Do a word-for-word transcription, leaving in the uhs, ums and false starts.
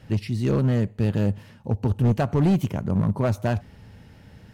decisione per opportunità politica, dobbiamo ancora stare